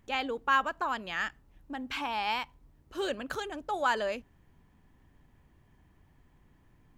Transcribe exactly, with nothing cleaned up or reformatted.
แกรู้ป่าวว่าตอนเนี้ยมันแพ้ผื่นมันขึ้นทั้งตัวเลย